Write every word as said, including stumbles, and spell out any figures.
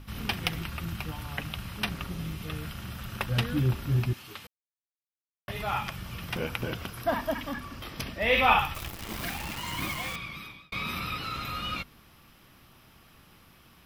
Ava! Ava!